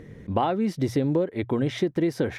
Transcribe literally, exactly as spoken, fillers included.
बावीस डिसेंबर एकुणीसशें त्रेसश्ट